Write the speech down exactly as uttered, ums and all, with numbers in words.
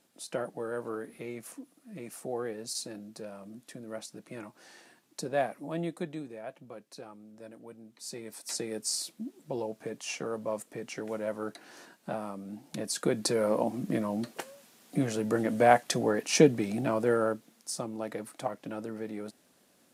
start wherever A, A four is and um, tune the rest of the piano to that. When you could do that, but um, then it wouldn't say if say it's below pitch or above pitch or whatever. Um, it's good to, you know, usually bring it back to where it should be. Now there are some, like I've talked in other videos,